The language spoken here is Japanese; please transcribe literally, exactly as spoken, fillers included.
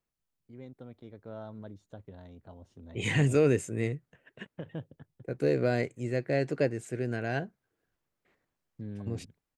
イベントの計画はあんまりしたくないかもしれないいや、ですね。そうですね。例えば、居酒屋とかでするなら、うこのん。